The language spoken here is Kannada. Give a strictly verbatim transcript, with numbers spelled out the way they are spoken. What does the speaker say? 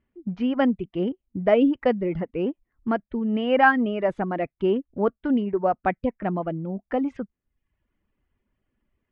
ಜೀವಂತಿಕೆ, ದೈಹಿಕ ದೃಢತೆ ಮತ್ತು ನೇರ ನೇರ ಸಮರಕ್ಕೆ ಒತ್ತು ನೀಡುವ ಪಠ್ಯಕ್ರಮವನ್ನು ಕಲಿಸುತ್ತದೆ.